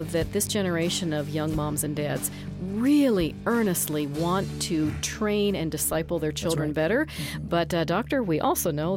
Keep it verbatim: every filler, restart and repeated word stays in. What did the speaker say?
that this generation of young moms and dads really earnestly want to train and disciple their children right. better. Mm-hmm. But uh, doctor, we also know